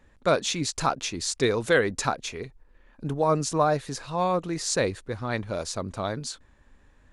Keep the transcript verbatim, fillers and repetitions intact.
But she's touchy still, very touchy, and one's life is hardly safe behind her sometimes.